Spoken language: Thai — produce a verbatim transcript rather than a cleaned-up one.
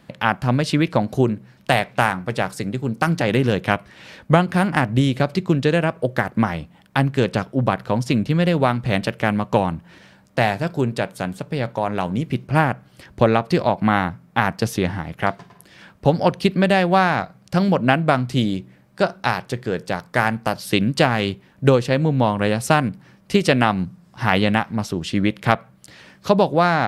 อาจทำให้ชีวิตของคุณแตกต่างไปจากสิ่งที่คุณตั้งใจได้เลยครับบางครั้งอาจดีครับที่คุณจะได้รับโอกาสใหม่อันเกิดจากอุบัติของสิ่งที่ไม่ได้วางแผนจัดการมาก่อนแต่ถ้าคุณจัดสรรทรัพยากรเหล่านี้ผิดพลาดผลลัพธ์ที่ออกมาอาจจะเสียหายครับผมอดคิดไม่ได้ว่าทั้งหมดนั้นบางทีก็อาจจะเกิดจากการตัดสินใจโดยใช้มุมมองระยะสั้นที่จะนำหายนะมาสู่ชีวิตครับเขาบอกว่า